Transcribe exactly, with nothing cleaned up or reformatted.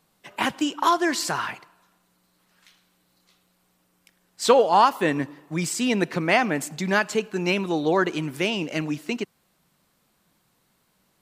at the other side. So often we see in the commandments, do not take the name of the Lord in vain, and we think it's